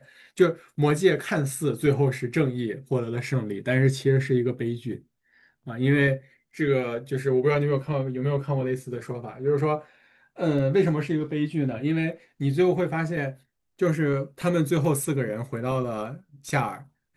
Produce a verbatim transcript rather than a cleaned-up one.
就魔戒看似最后是正义获得了胜利，但是其实是一个悲剧啊，因为这个就是我不知道你有没有看过有没有看过类似的说法，就是说，嗯，为什么是一个悲剧呢？因为你最后会发现，就是他们最后四个人回到了夏尔。